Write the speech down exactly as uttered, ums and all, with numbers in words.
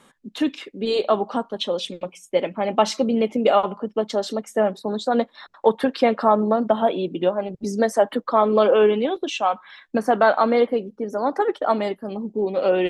Türk bir avukatla çalışmak isterim. Hani başka bir milletin bir avukatla çalışmak istemem. Sonuçta hani o Türkiye kanunlarını daha iyi biliyor. Hani biz mesela Türk kanunları öğreniyoruz da şu an. Mesela ben Amerika'ya gittiğim zaman tabii ki Amerika'nın hukukunu öğreniyorum.